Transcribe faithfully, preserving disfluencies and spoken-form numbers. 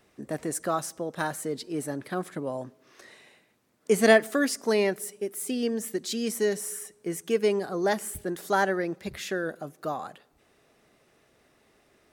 that this gospel passage is uncomfortable is that at first glance, it seems that Jesus is giving a less than flattering picture of God.